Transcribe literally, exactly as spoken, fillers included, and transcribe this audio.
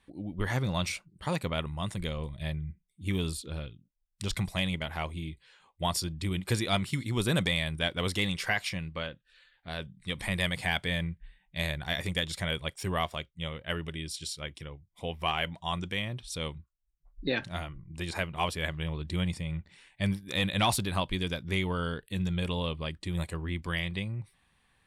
we were having lunch probably like about a month ago, and he was uh, just complaining about how he wants to do it because um he he was in a band that, that was gaining traction, but uh you know pandemic happened, and I, I think that just kind of like threw off like you know everybody's just like you know whole vibe on the band. So yeah, um they just haven't obviously they haven't been able to do anything, and and and also didn't help either that they were in the middle of like doing like a rebranding.